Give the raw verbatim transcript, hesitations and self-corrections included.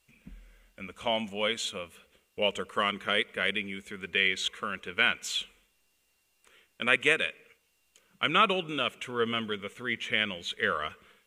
and the calm voice of Walter Cronkite guiding you through the day's current events. And I get it. I'm not old enough to remember the three channels era,